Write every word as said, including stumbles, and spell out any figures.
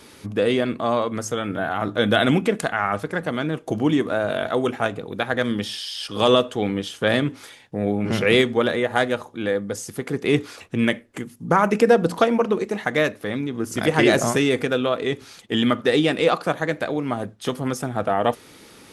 مبدئيا اه مثلا على- ده انا ممكن ك- على فكره كمان القبول يبقى اول حاجه، وده حاجه مش غلط ومش فاهم ومش م- عيب ولا اي حاجه، خ- ل- بس فكره ايه، انك بعد كده بتقيم برضو بقيه الحاجات، فاهمني؟ بس في حاجه اكيد اه. اساسيه كده اللي هو ايه، اللي مبدئيا ايه اكتر حاجه انت اول ما هتشوفها مثلا هتعرف